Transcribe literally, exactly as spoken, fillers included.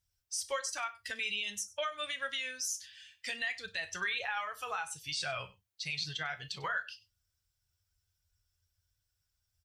sports talk, comedians, or movie reviews. Connect with that three-hour philosophy show. Change the drive into work.